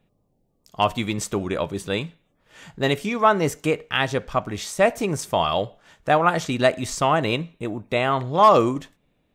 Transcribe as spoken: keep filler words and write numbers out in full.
after you've installed it, obviously. And then if you run this get Azure publish settings file, that will actually let you sign in. It will download